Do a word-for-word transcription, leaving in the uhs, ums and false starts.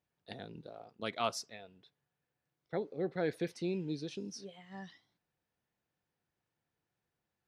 and uh, like us and probably we're probably fifteen musicians. Yeah.